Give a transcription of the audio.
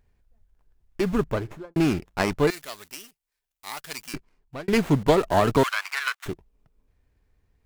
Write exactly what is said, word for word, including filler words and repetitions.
ఇప్పుడు పరీక్షలన్నీ అయిపోయాయి కాబట్టి ఆఖరికి మళ్ళీ ఫుట్బాల్ ఆడుకోవడానికి వెళ్ళొచ్చు.